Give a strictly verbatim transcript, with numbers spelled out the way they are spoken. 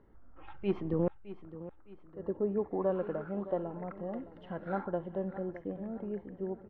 Piece दूँ piece दूँ piece दूँ। देखो ये कूड़ा लकड़ा है, इन तलामत है, छाटना पड़ा है डंठल से है। और ये जो